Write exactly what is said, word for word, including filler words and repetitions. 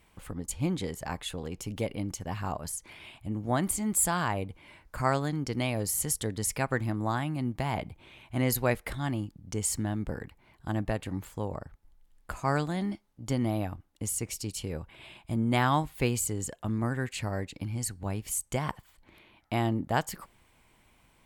from its hinges, actually, to get into the house. And once inside, Carlin DeNeo's sister discovered him lying in bed and his wife Connie dismembered on a bedroom floor. Carlin DeNeo is sixty-two and now faces a murder charge in his wife's death. And that's